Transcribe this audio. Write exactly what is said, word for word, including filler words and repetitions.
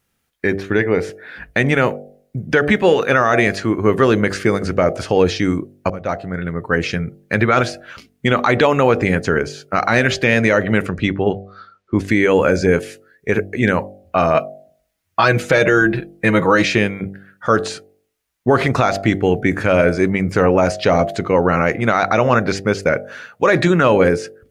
It's ridiculous. And, you know, there are people in our audience who, who have really mixed feelings about this whole issue of undocumented immigration. And to be honest, you know, I don't know what the answer is. Uh, I understand the argument from people who feel as if it, you know, uh, unfettered immigration hurts working class people because it means there are less jobs to go around. I, you know, I, I don't want to dismiss that. What I do know is